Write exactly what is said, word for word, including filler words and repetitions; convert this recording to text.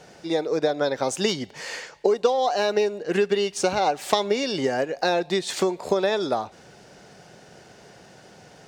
och den människans liv. Och idag är min rubrik så här: familjer är dysfunktionella.